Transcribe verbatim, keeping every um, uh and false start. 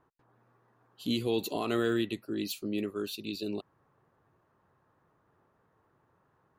He holds honorary degrees from universities in